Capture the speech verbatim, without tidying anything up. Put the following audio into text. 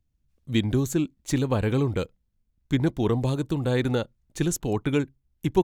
വിൻഡോസിൽ ചില വരകളുണ്ട്, പിന്നെ പുറംഭാഗത്ത് ഉണ്ടായിരുന്ന ചില സ്പോട്ടുകൾ ഇപ്പൊ